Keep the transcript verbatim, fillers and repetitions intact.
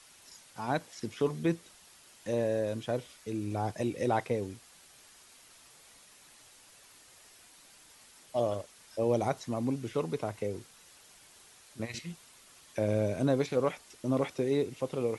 عدس بشوربة. آه مش عارف الع... ال- العكاوي. اه، هو العدس معمول بشوربة عكاوي. ماشي. آه انا يا باشا رحت انا رحت ايه الفترة اللي